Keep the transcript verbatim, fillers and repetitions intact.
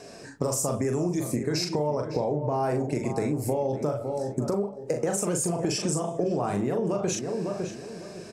para saber onde fica a escola, qual o bairro, o que, que tem em volta. Então, essa vai ser uma pesquisa online. E ela não vai pesquisar.